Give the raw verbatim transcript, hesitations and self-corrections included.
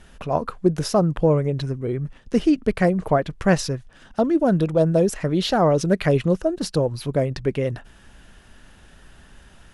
Clock, with the sun pouring into the room, the heat became quite oppressive, and we wondered when those heavy showers and occasional thunderstorms were going to begin.